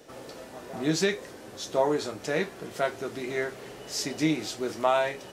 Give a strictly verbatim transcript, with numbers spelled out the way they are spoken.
music, stories on tape. In fact, they'll be here C Ds with my